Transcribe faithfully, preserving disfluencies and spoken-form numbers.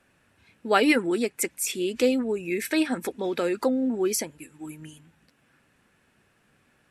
委員會亦藉此機會與飛行服務隊工會成員會面